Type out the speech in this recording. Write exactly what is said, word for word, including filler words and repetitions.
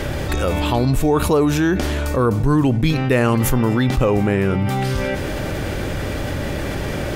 of home foreclosure or a brutal beatdown from a repo man.